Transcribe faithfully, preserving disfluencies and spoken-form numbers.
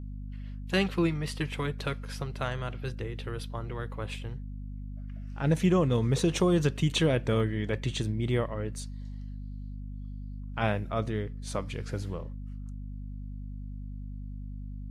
Thankfully, Mister Choi took some time out of his day to respond to our question. And if you don't know, Mister Choi is a teacher at Daegu that teaches media arts and other subjects as well.